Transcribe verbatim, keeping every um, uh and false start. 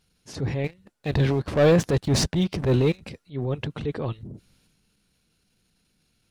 To hang, and it requires that you speak the link you want to click on.